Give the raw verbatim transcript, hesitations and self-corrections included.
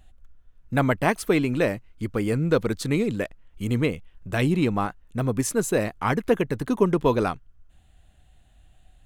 நம்ம டேக்ஸ் ஃபைலிங்ல இப்ப எந்த பிரச்சனையும் இல்ல, இனிமே தைரியமா நம்ம பிசினஸ அடுத்த கட்டத்துக்கு கொண்டு போகலாம்.